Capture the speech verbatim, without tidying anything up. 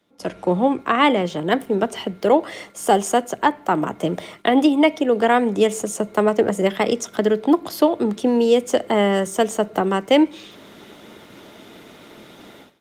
تركوهم على جنب فيما تحضروا صلصه الطماطم. عندي هنا كيلوغرام ديال صلصه الطماطم اصدقائي، تقدروا تنقصوا من كميه صلصه الطماطم